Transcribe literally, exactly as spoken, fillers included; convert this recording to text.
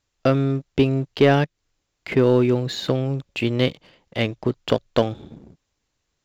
Ng Bee Kia, Giok Hong Tian, and Goh Chok Tong.